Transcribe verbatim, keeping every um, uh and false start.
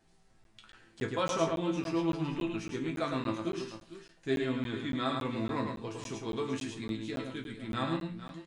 Και πάσο από όσους όμως μου τούτους και μη κάνουν αυτούς, θέλει να ομοιωθεί με άνδρομο ουρών, ώστε της οκοδόμησης στην ηλικία αυτού επικοινάμων,